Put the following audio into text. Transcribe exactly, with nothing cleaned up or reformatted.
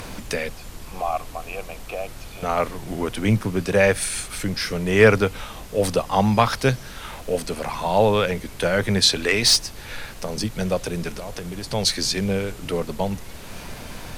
tijd. Maar wanneer men kijkt naar hoe het winkelbedrijf functioneerde, of de ambachten, of de verhalen en getuigenissen leest, dan ziet men dat er inderdaad in middenstandsgezinnen door de band